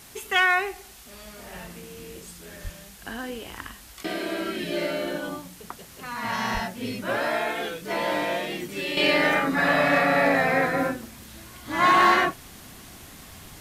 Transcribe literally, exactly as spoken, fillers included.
Easter! Happy Easter. Oh yeah. To you. Happy birthday, dear Merv. Happy